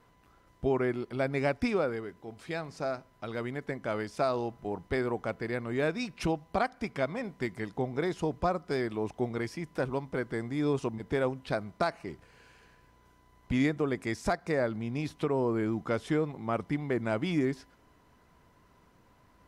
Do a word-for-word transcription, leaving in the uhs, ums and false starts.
por el, la negativa de confianza al gabinete encabezado por Pedro Cateriano, y ha dicho prácticamente que el Congreso, parte de los congresistas lo han pretendido someter a un chantaje, pidiéndole que saque al ministro de Educación, Martín Benavides,